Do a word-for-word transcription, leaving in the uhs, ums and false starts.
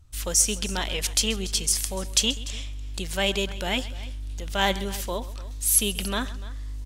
for sigma ft, which is forty, divided by the value for sigma